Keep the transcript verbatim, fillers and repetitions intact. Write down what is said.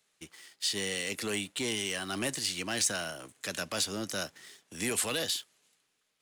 σε εκλογική αναμέτρηση και μάλιστα κατά πάσα πιθανότητα δύο φορές.